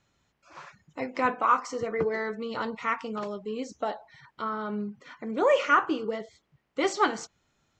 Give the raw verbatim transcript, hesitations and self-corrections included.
I've got boxes everywhere of me unpacking all of these, but um, I'm really happy with this one.